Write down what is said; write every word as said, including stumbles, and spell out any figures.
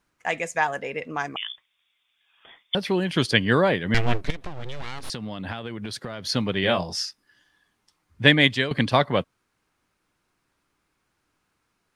I guess, validate it in my mind. That's really interesting. You're right. I mean, when people, when you ask someone how they would describe somebody else, they may joke and talk about